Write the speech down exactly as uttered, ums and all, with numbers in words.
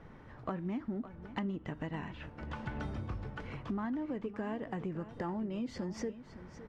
और मैं हूं अनीता बरार। मानव अधिकार अधिवक्ताओं ने संसद